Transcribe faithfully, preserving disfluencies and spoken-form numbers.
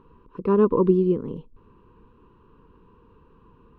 I got up obediently.